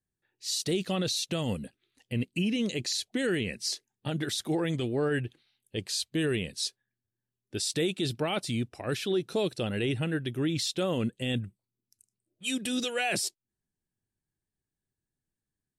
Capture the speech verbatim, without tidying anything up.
Steak on a Stone, an eating experience, underscoring the word experience. The steak is brought to you partially cooked on an eight hundred degree stone, and you do the rest.